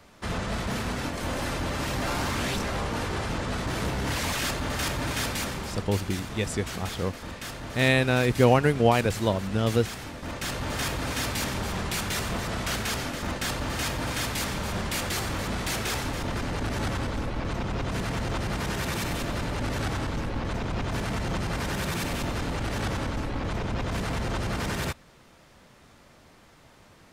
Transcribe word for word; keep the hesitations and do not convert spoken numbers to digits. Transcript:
Supposed to be yes, yes, Marshall. And uh, if you're wondering why there's a lot of nervous